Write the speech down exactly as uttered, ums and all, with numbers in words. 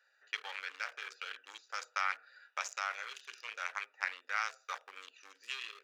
که با ملت اسرائیل دوست هستن و سرنوشتشون در هم تنیده است و خونریزی